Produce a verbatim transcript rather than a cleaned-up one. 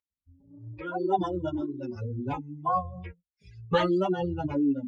Malla malla malla malla ma. Malla malla malla